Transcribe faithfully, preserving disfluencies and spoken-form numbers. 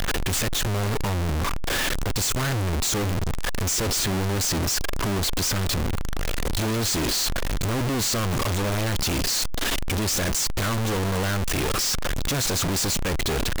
effectual on. But the swine saw him, and said to Ulysses, who was beside him, Ulysses, noble son of Laertes, it is that scoundrel Melanthius, just as we suspected.